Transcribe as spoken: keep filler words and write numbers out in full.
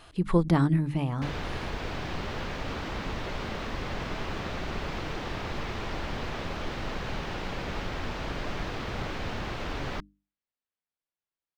He pulled down her veil.